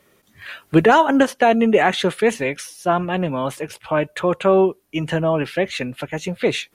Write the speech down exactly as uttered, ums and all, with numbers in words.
Without understanding the actual physics, some animals exploit total internal reflection for catching fish.